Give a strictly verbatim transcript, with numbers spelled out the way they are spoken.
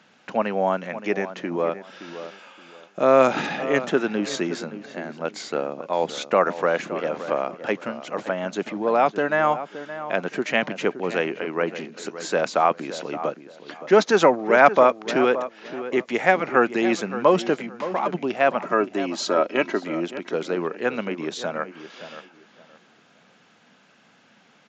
twenty-one and get into uh, uh, into the new season. And let's uh, all start afresh. We have uh, patrons or fans, if you will, out there now. And the Tour Championship was a, a raging success, obviously. But just as a wrap-up to it, if you haven't heard these, and most of you probably haven't heard these uh, interviews because they were in the media center,